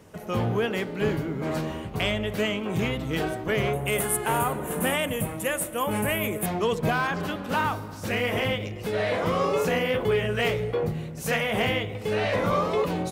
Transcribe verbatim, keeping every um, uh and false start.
The Willie Blues, anything hit his way is out. Man, it just don't pay those guys to clout. Say hey, say who? Say Willie. Say hey, say who?